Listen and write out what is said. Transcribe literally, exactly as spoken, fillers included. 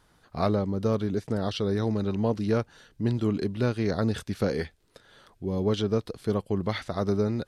على مدار الاثنى عشر يوما الماضية منذ الإبلاغ عن اختفائه. ووجدت فرق البحث عددا